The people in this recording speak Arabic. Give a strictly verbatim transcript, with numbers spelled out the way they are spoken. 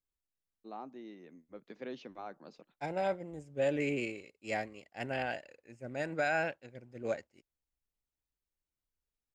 اللي عندي ما بتفرقش معاك مثلا؟ انا بالنسبه لي يعني انا زمان بقى غير دلوقتي.